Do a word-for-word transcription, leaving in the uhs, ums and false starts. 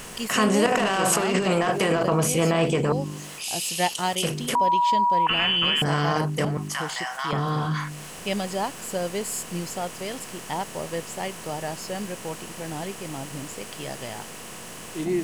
感じだからそういう風になってるのかもしれないけど、आरएटी परीक्षण परिणाम में सकारात्मक घोषित किया। ये मजाक सर्विस न्यू साउथ वेल्स की ऐप और वेबसाइट द्वारा स्वयं रिपोर्टिंग प्रणाली के माध्यम से किया गया।